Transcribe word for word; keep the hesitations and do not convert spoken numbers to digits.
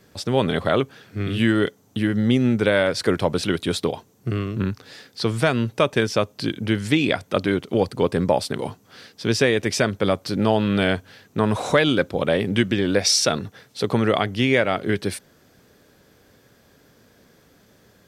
nivån i dig själv, mm. ju, ju mindre ska du ta beslut just då. Mm. Mm. Så vänta tills att du, du vet att du återgår till en basnivå. Så vi säger ett exempel att någon, eh, någon skäller på dig, du blir ledsen, så kommer du agera utifrån